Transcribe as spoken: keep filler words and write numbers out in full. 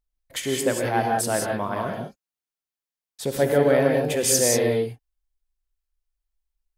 textures that we had inside of Maya. So if I go in and just say